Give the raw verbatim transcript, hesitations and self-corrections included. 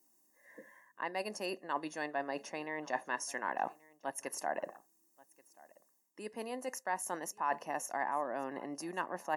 I'm Megan Tate, and I'll be joined by Mike Trainer and Jeff Masternardo. Let's get started. The opinions expressed on this podcast are our own and do not reflect